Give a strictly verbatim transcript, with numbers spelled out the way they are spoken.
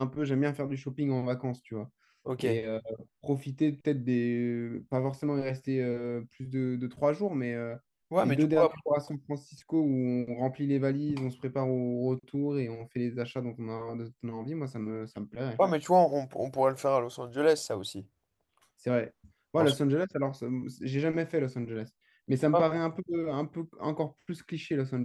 un peu, j'aime bien faire du shopping en vacances, tu vois. Ok. Et euh, profiter peut-être des. Pas forcément y rester euh, plus de, de trois jours, mais euh, Ouais, les mais du deux coup, derniers après- jours à San Francisco où on remplit les valises, on se prépare au retour et on fait les achats dont on a, dont on a envie, moi, ça me, ça me plairait. ouais, mais tu vois, on, on pourrait le faire à Los Angeles, ça aussi. C'est vrai. Moi, Parce Los Angeles, alors, ça- j'ai jamais fait Los Angeles, mais ça me que paraît un peu, un peu encore plus cliché, Los Angeles.